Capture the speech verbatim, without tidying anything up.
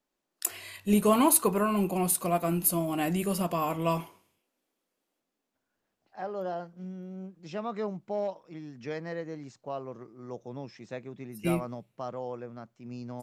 Li conosco, però non conosco la canzone. Di cosa parla? Allora, mh, diciamo che un po' il genere degli Squallor lo conosci, sai che Sì, utilizzavano parole un attimino